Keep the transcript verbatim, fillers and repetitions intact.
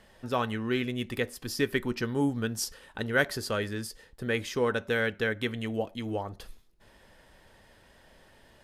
on. You really need to get specific with your movements and your exercises to make sure that they're they're giving you what you want.